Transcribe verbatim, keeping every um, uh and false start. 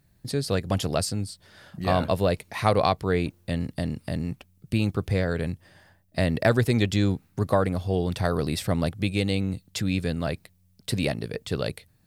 like a bunch of lessons yeah. um, of like how to operate and and and being prepared and and everything to do regarding a whole entire release from like beginning to even like to the end of it to like